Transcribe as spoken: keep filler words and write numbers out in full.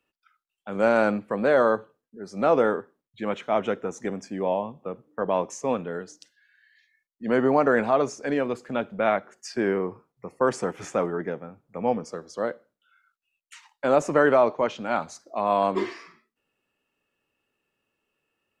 And then from there, there's another geometric object that's given to you all, the parabolic cylinders. You may be wondering, how does any of this connect back to the first surface that we were given, the moment surface, right? And that's a very valid question to ask. Um,